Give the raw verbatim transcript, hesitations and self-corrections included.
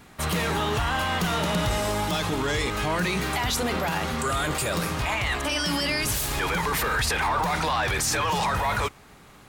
Michael Ray, Hardy, Ashley McBride, Brian Kelly, and Haley Witters. November first at Hard Rock Live at Seminole Hard Rock Hotel.